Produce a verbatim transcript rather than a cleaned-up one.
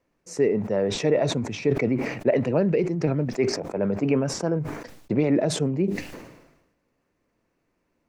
بس انت شاري اسهم في الشركه دي، لا انت كمان بقيت انت كمان بتكسب. فلما تيجي مثلا تبيع الاسهم دي